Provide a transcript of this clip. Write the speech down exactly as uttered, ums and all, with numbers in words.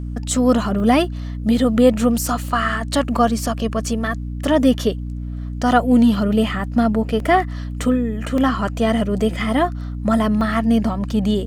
चोरहरूलाई मेरो बेडरुम सफाचट गरिसकेपछि मात्र देखेँ, तर उनीहरूले हातमा बोकेका ठुलठुला हतियारहरू देखाएर मलाई मार्ने धम्की दिए।